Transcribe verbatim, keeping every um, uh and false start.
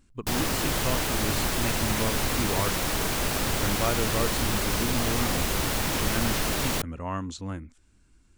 But Mutsi thought he was making love too ardently, for invited Artsman to leave him alone, and she managed to keep him at arm's length.